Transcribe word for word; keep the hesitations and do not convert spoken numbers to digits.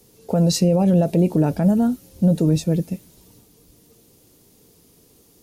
Cuando se llevaron la película a Canadá, no tuve suerte.